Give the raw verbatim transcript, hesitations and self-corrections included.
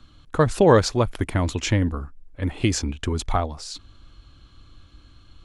Carthoris left the council chamber and hastened to his palace.